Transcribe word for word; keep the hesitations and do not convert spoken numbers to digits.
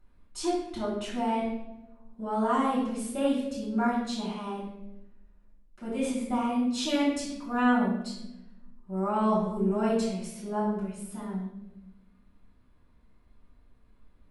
tiptoe tread, while I for safety march ahead. For this is that enchanted ground, where all who loiter slumber sound.